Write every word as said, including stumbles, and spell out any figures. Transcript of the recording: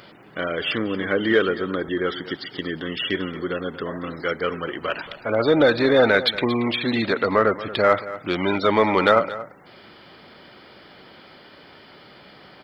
shin wani hali alhazan Najeriya suke ciki ne don shirin gudanar da wannan gagarumar ibada? Alhazan Najeriya na cikin shiri da ɗamarar fita domin zaman muna